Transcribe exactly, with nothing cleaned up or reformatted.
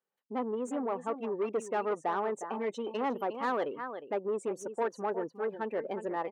Magnesium will help you rediscover balance, energy, and vitality. Magnesium supports more than three hundred enzymatic